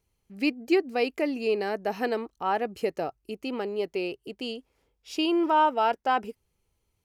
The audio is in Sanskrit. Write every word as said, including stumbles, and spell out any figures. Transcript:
विद्युद्वैकल्येन दहनम् आरभ्यत इति मन्यते इति शीन्वा वार्ताभिः